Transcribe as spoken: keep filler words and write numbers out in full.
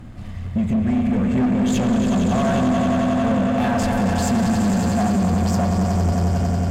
You can read or hear your sermons online or ask for a C D in the bottom of the site.